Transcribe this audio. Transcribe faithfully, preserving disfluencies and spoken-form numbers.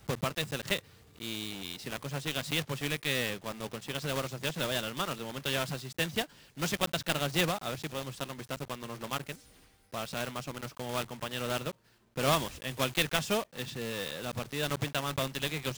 por parte de C L G. Y si la cosa sigue así, es posible que cuando consiga ese devuelvo asociado se le vaya a las manos. De momento lleva esa asistencia. No sé cuántas cargas lleva, a ver si podemos echarle un vistazo cuando nos lo marquen, para saber más o menos cómo va el compañero Dardoch. Pero vamos, en cualquier caso, es, eh, la partida no pinta mal para un Tileke que